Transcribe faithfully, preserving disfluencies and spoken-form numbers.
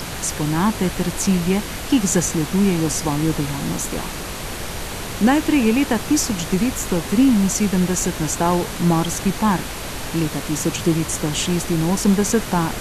sponate ter cilje, ki jih zasledujejo svojo dejavnostjo. Najprej je leta tisoč devetsto triinsedemdeset nastal Morski park, leta tisoč devetsto šestinosemdeset pa